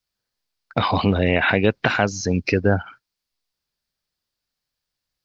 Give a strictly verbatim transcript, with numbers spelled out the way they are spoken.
والله حاجات تحزن كده.